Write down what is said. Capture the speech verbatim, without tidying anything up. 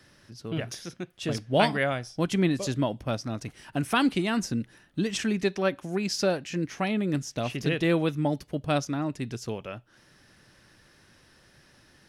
Or yeah. just what? Angry eyes. What do you mean it's but, just multiple personality? And Famke Janssen literally did like research and training and stuff to did. deal with multiple personality disorder.